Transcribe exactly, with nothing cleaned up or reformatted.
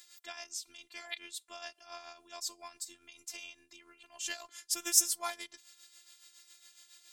guys, main characters, but uh, we also want to maintain the original show. So this is why they did